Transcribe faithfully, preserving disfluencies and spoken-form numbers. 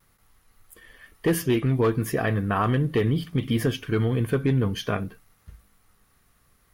Deswegen wollten sie einen Namen, der nicht mit dieser Strömung in Verbindung stand.